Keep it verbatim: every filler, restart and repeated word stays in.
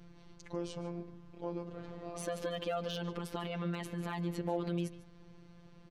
koje su nam odobrene. Sastanak je održan u prostorijama mesne zajednice povodom iz...